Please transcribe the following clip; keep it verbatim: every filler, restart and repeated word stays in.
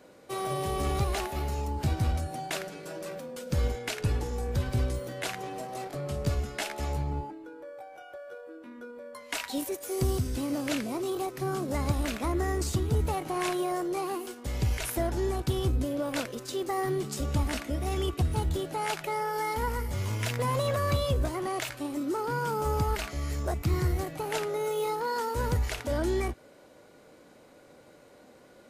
傷ついての涙こらえ我慢してたよね。そんな君を一番近くで見てきたから何も言わなくても分かってるよ。どんな